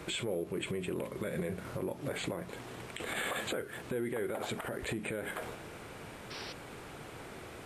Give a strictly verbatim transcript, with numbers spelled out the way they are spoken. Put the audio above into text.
small, which means you're letting in a lot less light. So there we go, that's a Praktica